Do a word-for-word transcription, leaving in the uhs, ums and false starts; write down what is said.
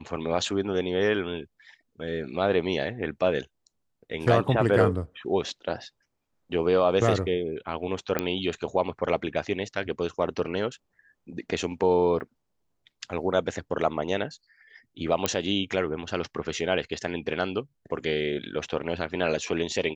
conforme va subiendo de nivel, eh, madre mía, ¿eh? El pádel. Se va Engancha, pero complicando. ostras. Yo veo a veces Claro. que algunos torneillos que jugamos por la aplicación esta, que puedes jugar torneos, de- que son por algunas veces por las mañanas, y vamos allí, y claro, vemos a los profesionales que están entrenando, porque los torneos al final suelen ser en